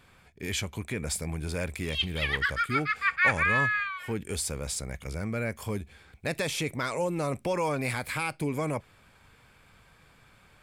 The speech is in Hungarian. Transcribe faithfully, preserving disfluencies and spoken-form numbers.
És akkor kérdeztem, hogy az erkélyek mire voltak jó, arra, hogy összevesszenek az emberek, hogy ne tessék már onnan porolni, hát hátul van a...